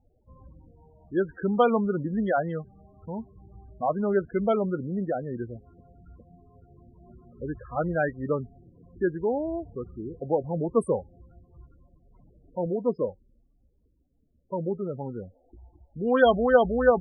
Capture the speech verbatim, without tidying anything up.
이래서 금발놈들은 믿는 게 아니에요. 어? 마비노기에서 금발놈들은 믿는 게 아니에요. 이래서 어디 감히 나에게 이런 튀겨지고. 그렇지. 어 뭐야 방금 못 떴어. 방금 못 떴어. 방금 못 떴네 방금 전에. 뭐야 뭐야 뭐야